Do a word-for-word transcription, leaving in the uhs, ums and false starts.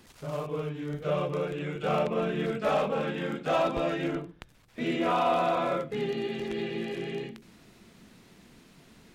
W W W W W P R B